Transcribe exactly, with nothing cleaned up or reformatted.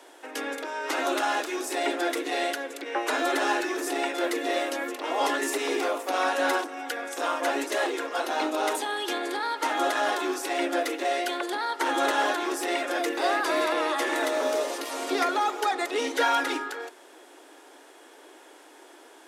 I go love you same every day. I go love you same every day. I want to see your father. Somebody tell you my lover. I go love you same every day. I go love you same every day. Your love when the D J me.